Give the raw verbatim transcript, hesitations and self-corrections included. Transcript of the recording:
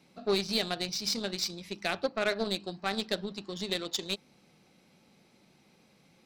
Poesia, ma densissima di significato, paragona i compagni caduti così velocemente